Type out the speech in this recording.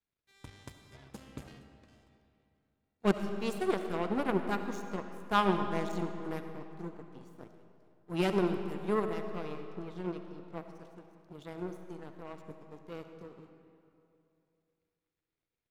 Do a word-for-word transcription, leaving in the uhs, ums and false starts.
Od pisanja se odmaram tako što stalno bežim u neko drugo pisanje. U jednom intervju rekao je književnik i profesor srpske književnosti na Filozofskom fakultetu